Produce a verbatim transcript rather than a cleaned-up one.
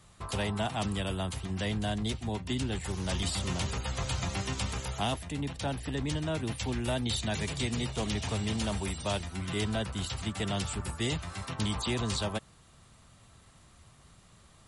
Kraina amin'ny alalan'ny findaina ny mobile journalisme. After ny mpitandro filaminana ireo folona nisy nakakeliny tao amin'ny commune Ambohibary Volena district Anantsorobe nijery ny zava